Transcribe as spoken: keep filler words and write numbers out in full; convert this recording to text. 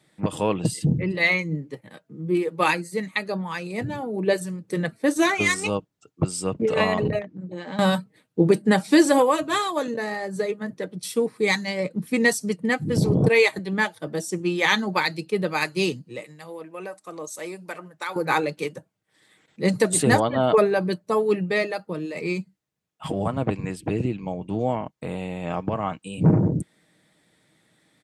ما خالص. العند بيبقوا عايزين حاجة معينة ولازم تنفذها يعني. بالظبط بالظبط يا اه لا آه. وبتنفذها هو بقى ولا زي ما انت بتشوف؟ يعني في ناس بتنفذ وتريح دماغها بس بيعانوا بعد كده بعدين، لان هو الولد خلاص هيكبر متعود على كده. انت بصي هو بتنفذ انا ولا بتطول بالك ولا ايه؟ هو انا بالنسبه لي الموضوع آه عباره عن ايه.